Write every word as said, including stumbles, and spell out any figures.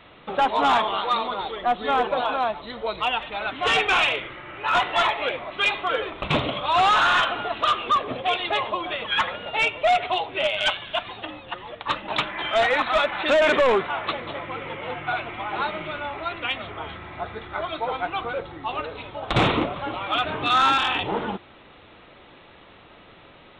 That's nice. That's nice. That's nice. You won it. I like it. I like it. Teammate! Straight through! Oh! He tickled it! He tickled it! Who's got a chin? Play the balls! Danger, man. I want to see four. That's fine!